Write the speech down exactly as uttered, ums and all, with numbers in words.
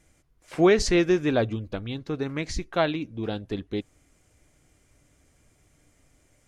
Fue sede del Ayuntamiento de Mexicali durante el período